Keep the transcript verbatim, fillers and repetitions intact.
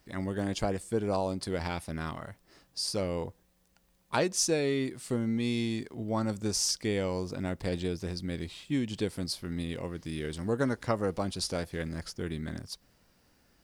and we're going to try to fit it all into a half an hour. So I'd say for me, one of the scales and arpeggios that has made a huge difference for me over the years, and we're going to cover a bunch of stuff here in the next thirty minutes.